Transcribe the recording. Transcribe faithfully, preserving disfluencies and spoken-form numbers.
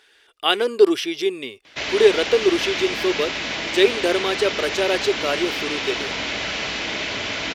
आनंद ऋषीजींनी पुढे रतन ऋषीजींसोबत जैन धर्माच्या प्रचाराचे कार्य सुरू केले.